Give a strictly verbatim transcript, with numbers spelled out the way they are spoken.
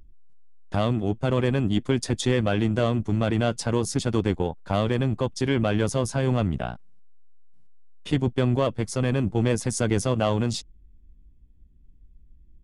다음 오, 팔월에는 잎을 채취해 말린 다음 분말이나 차로 쓰셔도 되고 가을에는 껍질을 말려서 사용합니다. 피부병과 백선에는 봄의 새싹에서 나오는 씨